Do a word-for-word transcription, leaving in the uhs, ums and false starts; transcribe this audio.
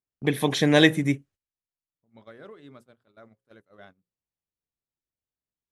بالfunctionality دي. هم غيّروا إيه مثلًا خلّاها مختلف أوي عن